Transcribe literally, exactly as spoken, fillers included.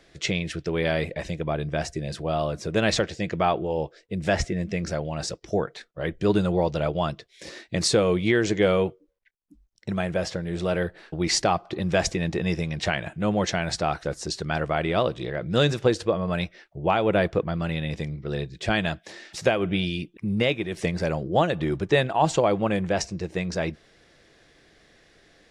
change with the way I, I think about investing as well. And so then I start to think about, well, investing in things I want to support, right? Building the world that I want. And so years ago, in my investor newsletter, we stopped investing into anything in China. No more China stocks. That's just a matter of ideology. I got millions of places to put my money. Why would I put my money in anything related to China? So that would be negative things I don't want to do. But then also I want to invest into things I